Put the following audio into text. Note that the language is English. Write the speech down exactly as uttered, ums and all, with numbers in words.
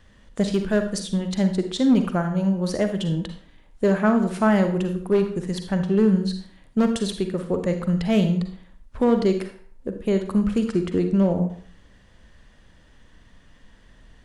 That he purposed and intended chimney climbing was evident, though how the fire would have agreed with his pantaloons, not to speak of what they contained, poor Dick appeared completely to ignore.